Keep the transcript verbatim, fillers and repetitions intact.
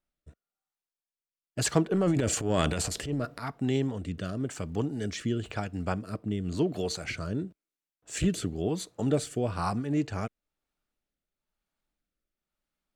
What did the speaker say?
Es kommt immer wieder vor, dass das Thema Abnehmen und die damit verbundenen Schwierigkeiten beim Abnehmen so groß erscheinen, viel zu groß, um das Vorhaben in die Tat